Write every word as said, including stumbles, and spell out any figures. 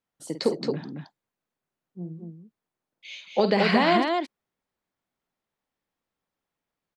aceton. Mm. Och det här